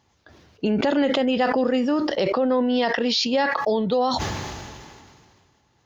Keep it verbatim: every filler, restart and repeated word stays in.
Interneten irakurri dut ekonomia krisiak hondoa jo duela.